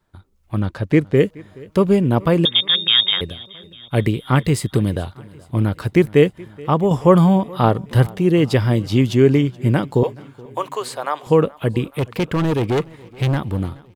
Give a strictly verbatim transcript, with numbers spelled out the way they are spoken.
ᱚᱱᱟ ᱠᱷᱟᱹᱛᱤᱨ ᱛᱮ ᱛᱚᱵᱮ ᱱᱟᱯᱟᱭ ᱞᱮᱠᱟ ᱟᱹᱰᱤ ᱟᱸᱴᱮ ᱥᱤᱛᱩᱝ ᱮᱫᱟ᱾ ᱚᱱᱟ ᱠᱷᱟᱹᱛᱤᱨ ᱛᱮ ᱟᱵᱚ ᱦᱚᱲ ᱦᱚᱸ ᱟᱨ ᱫᱷᱟᱹᱨᱛᱤ ᱨᱮ ᱡᱟᱦᱟᱸᱭ ᱡᱤᱵᱽᱡᱤᱭᱟᱹᱞᱤ ᱦᱮᱱᱟᱜ ᱠᱚ, ᱩᱱᱠᱩ ᱥᱟᱱᱟᱢ ᱦᱚᱲ ᱟᱹᱰᱤ ᱮᱴᱠᱮᱴᱚᱬᱮ ᱨᱮᱜᱮ ᱦᱮᱱᱟᱜ ᱵᱚᱱᱟ᱾